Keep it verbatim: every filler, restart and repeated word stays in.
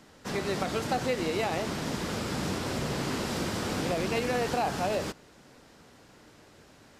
Que le pasó esta serie ya, ¿eh? Mira, viene ahí una detrás, a ver.